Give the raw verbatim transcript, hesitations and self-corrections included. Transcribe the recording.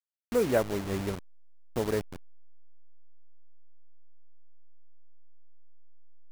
y ya voy a ir sobre